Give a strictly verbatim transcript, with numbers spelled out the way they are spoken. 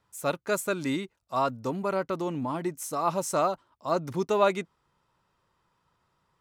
ಸರ್ಕಸ್ಸಲ್ಲಿ ಆ ದೊಂಬರಾಟದೋನ್ ಮಾಡಿದ್ ಸಾಹಸ ಅದ್ಭುತವಾಗಿತ್!